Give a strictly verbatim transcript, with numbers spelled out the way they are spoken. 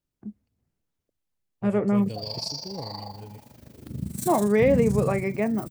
I don't know. The door, or not really? Not really, but like again, that's